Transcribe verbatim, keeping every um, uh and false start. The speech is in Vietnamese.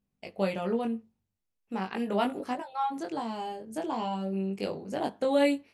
tại quầy đó luôn. Mà ăn đồ ăn cũng khá là ngon, rất là rất là, kiểu, rất là tươi.